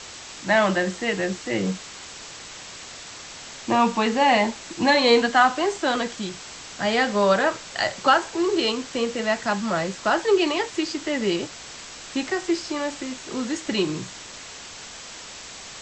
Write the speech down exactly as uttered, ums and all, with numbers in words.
Não, deve ser, deve ser. Não, pois é. Não, e ainda tava pensando aqui. Aí agora, é, quase ninguém tem T V a cabo mais. Quase ninguém nem assiste T V. Fica assistindo esses, os streamings.